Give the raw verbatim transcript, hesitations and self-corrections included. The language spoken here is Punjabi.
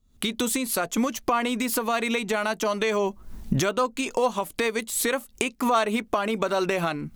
ਕੀ ਤੁਸੀਂ ਸੱਚਮੁੱਚ ਪਾਣੀ ਦੀ ਸਵਾਰੀ ਲਈ ਜਾਣਾ ਚਾਹੁੰਦੇ ਹੋ ਜਦੋਂ ਕਿ ਉਹ ਹਫ਼ਤੇ ਵਿੱਚ ਸਿਰਫ਼ ਇੱਕ ਵਾਰ ਹੀ ਪਾਣੀ ਬਦਲਦੇ ਹਨ?